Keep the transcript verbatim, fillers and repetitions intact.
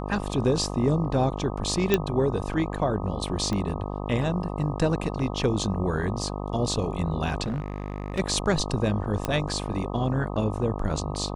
After this, the young doctor proceeded to where the three cardinals were seated, and, in delicately chosen words, also in Latin, expressed to them her thanks for the honor of their presence.